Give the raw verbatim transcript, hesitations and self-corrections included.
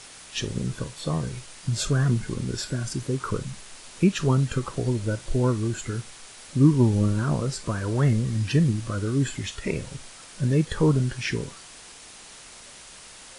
Children felt sorry and swam to him as fast as they could. Each one took hold of that poor rooster, Lulu and Alice by a wing and Jimmy by the rooster's tail, and they towed him to shore.